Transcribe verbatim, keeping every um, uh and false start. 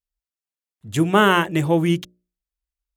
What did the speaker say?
Jumaa nĩho wiki.